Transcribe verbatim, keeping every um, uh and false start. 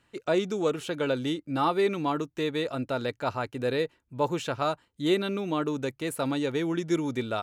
ಐದು ವರುಷಗಳಲ್ಲಿ ನಾವೇನು ಮಾಡುತ್ತೇವೆ ಅಂತ ಲೆಕ್ಕ ಹಾಕಿದರೆ ಬಹುಶಃ ಏನನ್ನೂ ಮಾಡುವುದಕ್ಕೆ ಸಮಯವೇ ಉಳಿದಿರುವುದಿಲ್ಲ.